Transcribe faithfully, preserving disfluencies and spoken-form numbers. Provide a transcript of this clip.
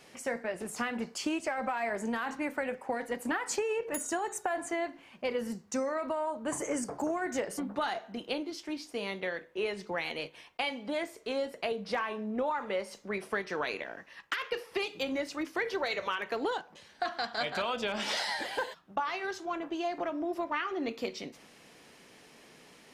Surface. It's time to teach our buyers not to be afraid of quartz. It's not cheap. It's still expensive. It is durable. This is gorgeous. But the industry standard is granite. And this is a ginormous refrigerator. I could fit in this refrigerator, Monica. Look. I told you. Buyers want to be able to move around in the kitchen.